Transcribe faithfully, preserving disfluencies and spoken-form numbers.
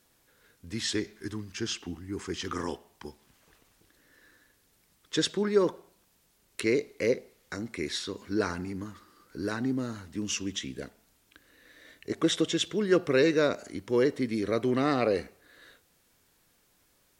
Di sé ed un cespuglio fece groppo. Cespuglio che è anch'esso l'anima, l'anima di un suicida. E questo cespuglio prega i poeti di radunare